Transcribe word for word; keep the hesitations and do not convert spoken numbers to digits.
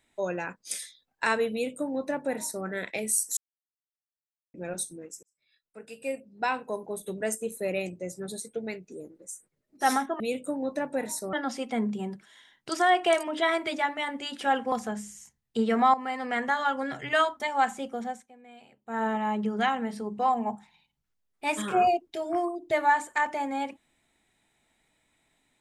Hola, a vivir con otra persona es los primeros meses, porque es que van con costumbres diferentes, no sé si tú me entiendes. Sea, más o Vivir con otra persona, menos sí te entiendo. Tú sabes que mucha gente ya me han dicho algo cosas y yo más o menos me han dado algunos, lo dejo así, cosas que me, para ayudarme, supongo. Es que ajá, tú te vas a tener